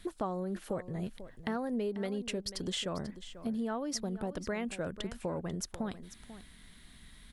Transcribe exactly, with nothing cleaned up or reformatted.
The following fortnight, Alan made many trips to the shore, and he always went by the branch road to the Four Winds Point.